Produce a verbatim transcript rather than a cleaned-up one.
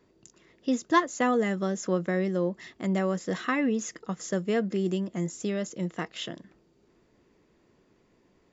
his blood cell levels were very low and there was A high risk of severe bleeding and serious infection.